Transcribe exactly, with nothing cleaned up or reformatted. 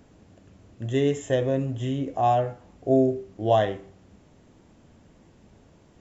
J seven G R O Y